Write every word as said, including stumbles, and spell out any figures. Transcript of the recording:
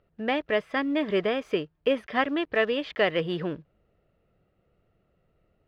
मैं प्रसन्न हृदय से इस घर में प्रवेश कर रही हूँ।